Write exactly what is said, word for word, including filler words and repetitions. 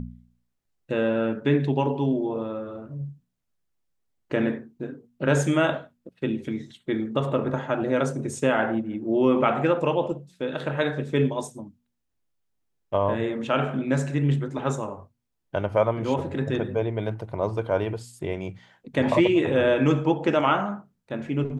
آه، بنته برضو آه، كانت رسمه في ال- في ال- في الدفتر بتاعها، اللي هي رسمه الساعه دي دي وبعد كده اتربطت في اخر حاجه في الفيلم اصلا. اه، فهي مش عارف، الناس كتير مش بتلاحظها. انا فعلا اللي مش هو مش فكره واخد ال- بالي من اللي انت كان قصدك عليه، بس يعني كان بحاول في افكر. آه، نوت بوك كده معاها، كان في نوت